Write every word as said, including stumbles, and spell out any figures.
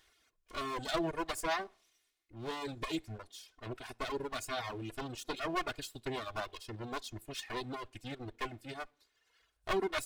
آه لاول ربع ساعه والبقيه الماتش، او ممكن حتى اول ربع ساعه واللي فات الشوط الاول بعد كده الشوط الثاني على بعضه، عشان الماتش ما فيهوش حاجات نقط كتير نتكلم فيها. اول ربع